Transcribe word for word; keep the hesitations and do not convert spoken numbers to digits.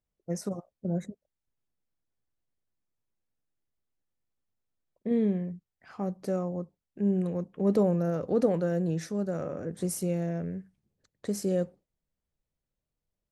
没错，可能是。嗯，好的，我嗯，我我懂了，我懂得你说的这些这些